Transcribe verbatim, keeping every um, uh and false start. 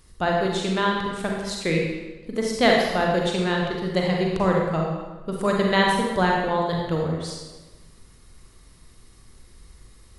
by which you mounted from the street to the steps by which you mounted to the heavy portico before the massive black walnut doors.